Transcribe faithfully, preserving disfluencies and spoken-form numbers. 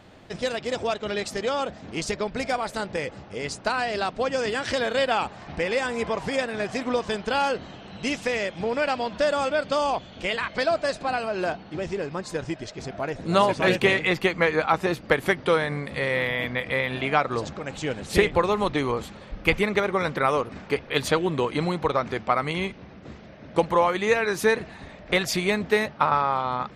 Izquierda quiere jugar con el exterior y se complica bastante. Está el apoyo de Ángel Herrera. Pelean y porfían en el círculo central. Dice Munuera Montero, Alberto, que la pelota es para el... Iba a decir el Manchester City, es que se parece. No, se parece. es que es que me haces perfecto en, en, en ligarlo. Esas conexiones. Sí, sí, por dos motivos. Que tienen que ver con el entrenador. Que el segundo, y es muy importante, para mí, con probabilidades de ser el siguiente a...